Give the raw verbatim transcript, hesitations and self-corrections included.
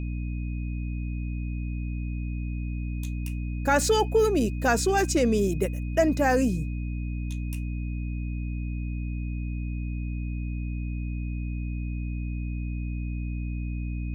Kasuwar Kurmi kasuwa ce mai daɗaɗɗen tarihi.